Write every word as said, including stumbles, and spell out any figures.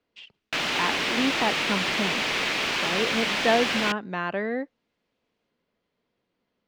at least at some point, right? And it does not matter